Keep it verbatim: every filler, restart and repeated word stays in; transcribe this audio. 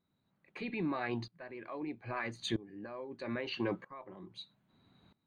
Keep in mind that it only applies to low-dimensional problems.